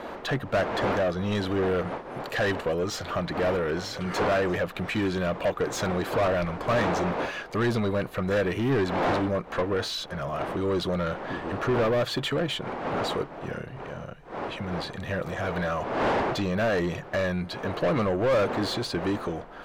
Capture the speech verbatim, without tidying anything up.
Take it back ten thousand years, we were cave dwellers and hunter-gatherers, and today we have computers in our pockets and we fly around on planes. And the reason we went from there to here is because we want progress in our life. We always want to improve our life situation. That's what, you know, uh, humans inherently have in our D N A, and employment or work is just a vehicle